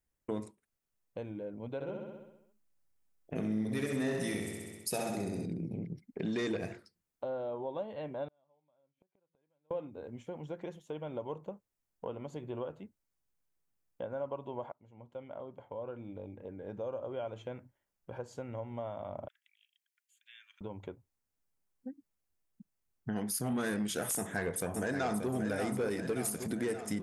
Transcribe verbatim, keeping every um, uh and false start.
رول. ال- المدرب. مدير النادي صاحب الليلة. آه والله يعني انا هو انا مش فاكر تقريبا اللي هو ال- مش فاكر مش فاكر اسمه تقريبا لابورتا، هو اللي ماسك دلوقتي. يعني انا برضو بح... مش مهتم قوي بحوار ال... ال... الاداره قوي، علشان بحس ان هم لوحدهم كده. بس هم مش أحسن حاجة بصراحة، مع إن عندهم لعيبة يقدروا يستفيدوا بيها كتير.